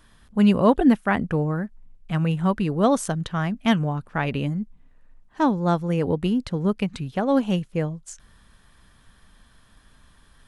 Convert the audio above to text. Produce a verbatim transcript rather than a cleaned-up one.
When you open the front door, and we hope you will sometime, and walk right in, how lovely it will be to look into yellow hayfields.